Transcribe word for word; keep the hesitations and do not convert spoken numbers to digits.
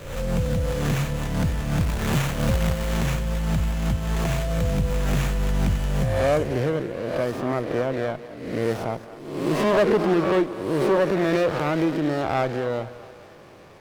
और हेबल का इस्तेमाल किया गया मेरे साथ। उसी वक्त मुझको उसी वक्त मैंने ठान ली कि मैं आज